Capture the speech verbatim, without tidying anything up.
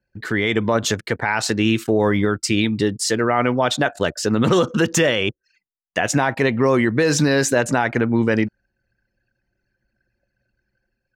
create a bunch of capacity for your team to sit around and watch Netflix in the middle of the day. That's not going to grow your business. That's not going to move any.